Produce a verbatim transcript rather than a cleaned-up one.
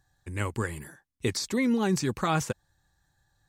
No-brainer. It streamlines your process.